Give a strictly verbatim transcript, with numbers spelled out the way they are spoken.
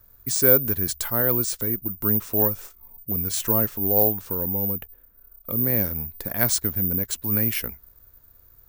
He said that his tireless fate would bring forth, when the strife lulled for a moment, a man to ask of him an explanation.